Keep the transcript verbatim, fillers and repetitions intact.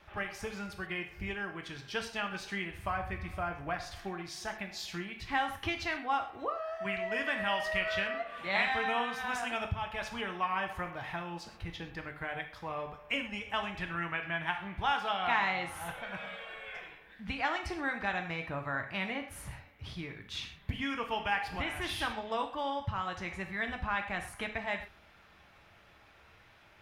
Break Citizens Brigade Theater, which is just down the street at five fifty-five West forty-second Street. Hell's Kitchen, what? What? We live in Hell's Kitchen. Yeah. And for those listening on the podcast, we are live from the Hell's Kitchen Democratic Club in the Ellington Room at Manhattan Plaza. Guys, the Ellington Room got a makeover, and it's huge. Beautiful backsplash. This is some local politics. If you're in the podcast, skip ahead.